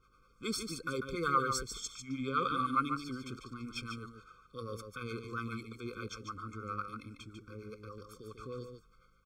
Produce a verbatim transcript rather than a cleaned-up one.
This is a P R S studio, and I'm running through to the clean channel of a Laney V H one hundred R and into a L four twelve.